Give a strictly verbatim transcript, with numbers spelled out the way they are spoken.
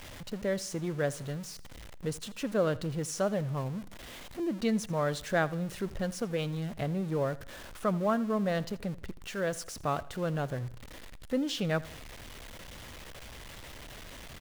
to their city residence, Mister Travilla to his southern home, and the Dinsmores traveling through Pennsylvania and New York from one romantic and picturesque spot to another, finishing up